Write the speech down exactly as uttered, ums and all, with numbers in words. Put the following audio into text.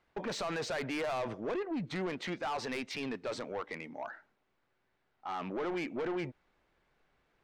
focus on this idea of what did we do in two thousand eighteen that doesn't work anymore? Um, what do we, what do we